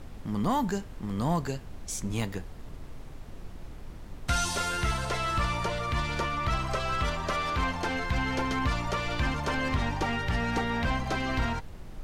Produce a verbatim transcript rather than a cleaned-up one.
много-много снега.